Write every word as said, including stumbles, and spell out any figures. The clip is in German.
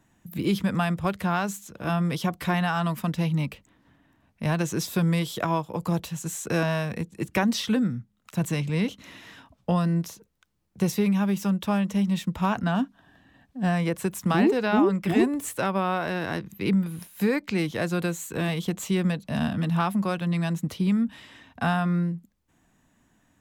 wie ich mit meinem Podcast, ähm, ich habe keine Ahnung von Technik. Ja, das ist für mich auch, oh Gott, das ist äh, ganz schlimm tatsächlich. Und deswegen habe ich so einen tollen technischen Partner. Äh, jetzt sitzt Malte uh, da uh, und grinst, uh. aber äh, eben wirklich, also dass äh, ich jetzt hier mit, äh, mit Hafengold und dem ganzen Team ähm,